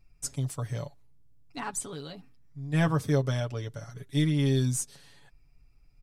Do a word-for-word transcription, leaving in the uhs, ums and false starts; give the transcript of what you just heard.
asking for help. Absolutely. Never feel badly about it. It is